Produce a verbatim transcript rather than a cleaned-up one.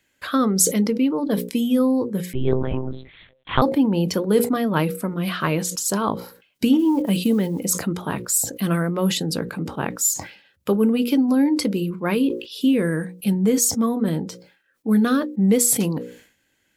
comes and to be able to feel the feelings, helping me to live my life from my highest self. Being a human is complex and our emotions are complex. But when we can learn to be right here in this moment, we're not missing